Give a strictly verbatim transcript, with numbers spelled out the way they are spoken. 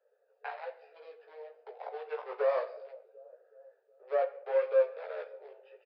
عطر تو خود خداست و بالاتر از اون چه